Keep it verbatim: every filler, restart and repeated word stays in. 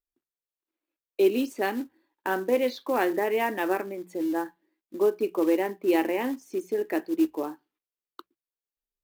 Elizan, Anberesko aldarea nabarmentzen da, gotiko berantiarrean zizelkaturikoa.